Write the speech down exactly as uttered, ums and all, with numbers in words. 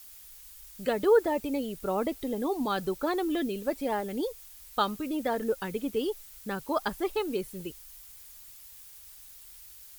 గడువు దాటిన ఈ ప్రాడక్టులను మా దుకాణంలో నిల్వ చేయాలని పంపిణీదారులు అడిగితే నాకు అసహ్యం వేసింది.